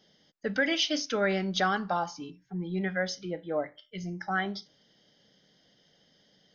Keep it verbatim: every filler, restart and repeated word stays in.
The British historian John Bossy from the University of York is inclined